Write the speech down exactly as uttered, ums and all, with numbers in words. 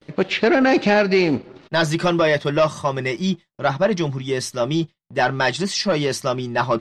با چرا نکردیم؟ نزدیکان با آیت الله خامنه ای رهبر جمهوری اسلامی در مجلس شورای اسلامی نهاد